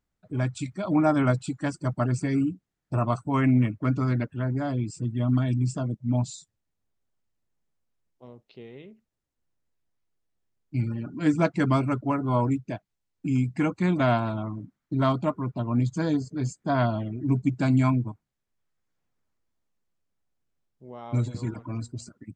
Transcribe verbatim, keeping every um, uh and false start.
La chica, una de las chicas que aparece ahí, trabajó en El cuento de la criada y se llama Elizabeth Moss. Ok. Eh, es la que más recuerdo ahorita. Y creo que la, la otra protagonista es esta Lupita Nyong'o. No Wow, sé si la no. conozco también.